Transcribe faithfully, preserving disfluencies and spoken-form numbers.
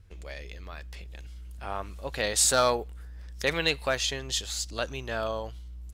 way, in my opinion. Um, okay, so if you have any questions, just let me know.